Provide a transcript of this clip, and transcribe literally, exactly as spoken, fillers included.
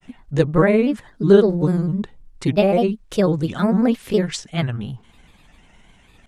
The brave little wound today killed the only fierce enemy.